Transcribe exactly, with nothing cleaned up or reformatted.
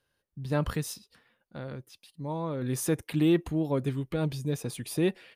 bien précis. Heu, typiquement, heu, les sept clés pour, heu, développer un business à succès